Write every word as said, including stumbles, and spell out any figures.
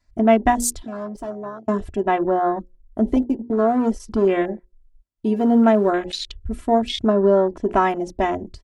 In my best times I long after thy will, and think it glorious dear. Even in my worst, perforce my will to thine is bent.